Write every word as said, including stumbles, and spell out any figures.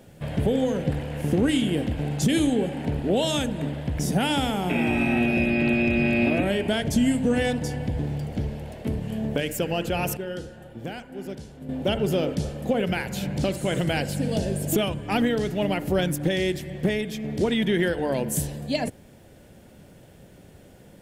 Four, three, two, one, time. All right, back to you, Grant. Thanks so much, Oscar. That was a that was a quite a match. That was quite a match. It was. So I'm here with one of my friends, Paige. Paige, what do you do here at Worlds? Yes.